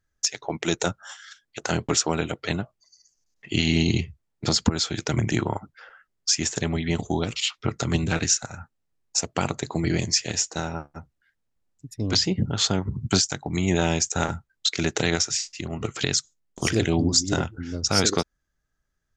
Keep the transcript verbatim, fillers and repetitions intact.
completa, que también por eso vale la pena. Y entonces por eso yo también digo, sí estaría muy bien jugar, pero también dar esa, esa parte de convivencia, esta, Sí, pues sí, o sea, pues esta comida, esta, pues que le traigas así un refresco, sí, porque la le convivencia, gusta, la ¿sabes?